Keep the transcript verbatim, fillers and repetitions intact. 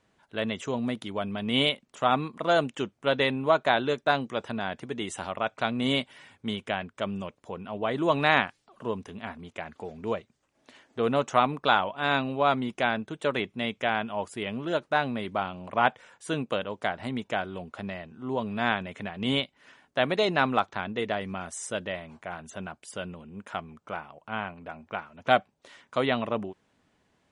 และในช่วงไม่กี่วันมานี้ทรัมป์เริ่มจุดประเด็นว่าการเลือกตั้งประธานาธิบดีสหรัฐครั้งนี้มีการกำหนดผลเอาไว้ล่วงหน้ารวมถึงอาจมีการโกงด้วยโดนัลด์ทรัมป์กล่าวอ้างว่ามีการทุจริตในการออกเสียงเลือกตั้งในบางรัฐซึ่งเปิดโอกาสให้มีการลงคะแนนล่วงหน้าในขณะนี้แต่ไม่ได้นำหลักฐานใดๆมาแสดงการสนับสนุนคำกล่าวอ้างดังกล่าวนะครับเขายังระบุ